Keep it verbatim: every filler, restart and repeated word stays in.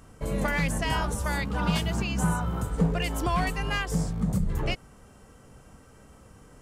For ourselves, for our communities, but it's more than that.